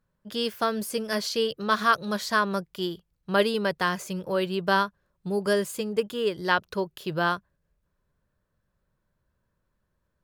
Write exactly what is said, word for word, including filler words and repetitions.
ꯒꯤ ꯐꯝꯁꯤꯡ ꯑꯁꯤ ꯃꯍꯥꯛ ꯃꯁꯥꯃꯛꯀꯤ ꯃꯔꯤ ꯃꯇꯥꯁꯤꯡ ꯑꯣꯏꯔꯤꯕ ꯃꯨꯘꯜꯁꯤꯡꯗꯒꯤ ꯂꯥꯞꯊꯣꯛꯈꯤꯕ